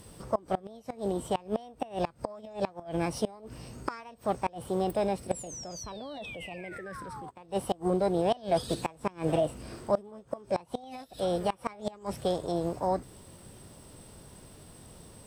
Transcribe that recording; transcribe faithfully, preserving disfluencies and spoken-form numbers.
compromisos inicialmente del apoyo de la gobernación para el fortalecimiento de nuestro sector salud, especialmente nuestro hospital de segundo nivel, el Hospital San Andrés. Hoy muy complacidos, eh, ya sabíamos que en otro